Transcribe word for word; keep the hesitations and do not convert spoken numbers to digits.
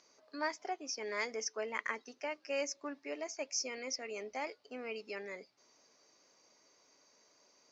más tradicional de escuela ática que esculpió las secciones oriental y meridional.